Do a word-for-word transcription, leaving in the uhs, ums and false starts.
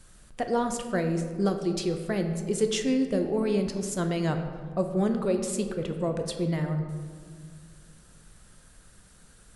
That last phrase, lovely to your friends, is a true though oriental summing up of one great secret of Robert's renown.